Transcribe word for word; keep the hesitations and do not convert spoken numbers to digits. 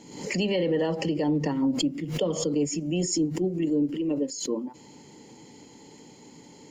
scrivere per altri cantanti piuttosto che esibirsi in pubblico in prima persona.